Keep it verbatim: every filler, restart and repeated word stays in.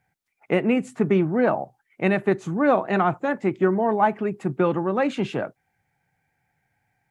It needs to be real. And if it's real and authentic, you're more likely to build a relationship.